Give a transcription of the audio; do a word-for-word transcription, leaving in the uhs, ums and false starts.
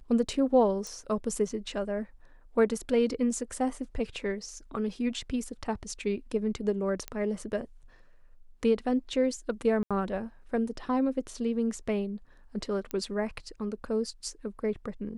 On the two walls, opposite each other, were displayed in successive pictures on a huge piece of tapestry given to the lords by Elizabeth, the adventures of the Armada from the time of its leaving Spain until it was wrecked on the coasts of Great Britain.